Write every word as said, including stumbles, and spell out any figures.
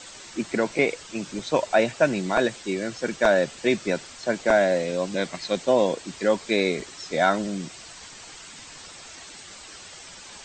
y creo que incluso hay hasta animales que viven cerca de Pripyat, cerca de donde pasó todo, y creo que se han